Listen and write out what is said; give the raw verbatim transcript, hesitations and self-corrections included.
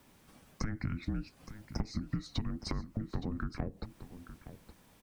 Denke ich nicht, dass sie bis zu dem Zeitpunkt daran geglaubt hat.